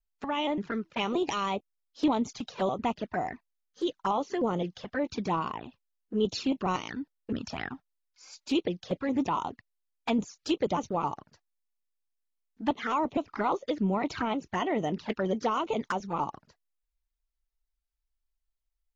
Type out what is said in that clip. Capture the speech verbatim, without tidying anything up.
Ryan from Family Guy. He wants to kill that Kipper. He also wanted Kipper to die. Me too, Brian. Me too. Stupid Kipper the dog. And stupid Oswald. The Powerpuff Girls is more times better than Kipper the dog and Oswald.